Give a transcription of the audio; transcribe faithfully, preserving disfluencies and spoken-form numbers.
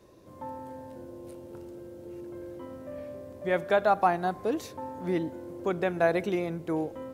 We have cut our pineapples. We'll put them directly into